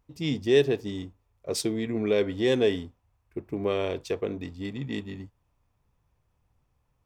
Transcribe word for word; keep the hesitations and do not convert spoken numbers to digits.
ti jetati a sowi ɗum laabi jeenayi tottuma capanɗe jeeɗiɗi e ɗiɗi.